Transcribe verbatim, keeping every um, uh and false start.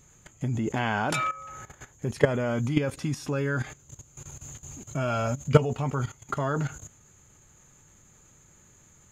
in the ad. It's got a D F T Slayer uh, double pumper carb.